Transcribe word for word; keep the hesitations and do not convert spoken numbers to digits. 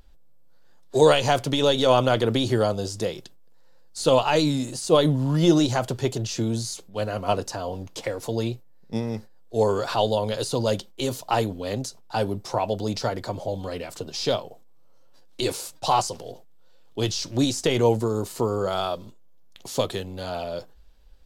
Or I have to be like, yo, I'm not going to be here on this date. So I so I really have to pick and choose when I'm out of town carefully. Mm. Or how long. So like if I went, I would probably try to come home right after the show. If possible. Which we stayed over for um, fucking... Uh,